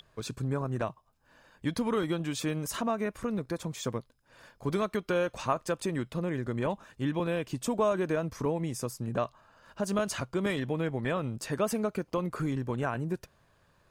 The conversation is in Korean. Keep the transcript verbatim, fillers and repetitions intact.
것이 분명합니다. 유튜브로 의견 주신 사막의 푸른 늑대 청취자분. 고등학교 때 과학 잡지 뉴턴을 읽으며 일본의 기초과학에 대한 부러움이 있었습니다. 하지만 작금의 일본을 보면 제가 생각했던 그 일본이 아닌 듯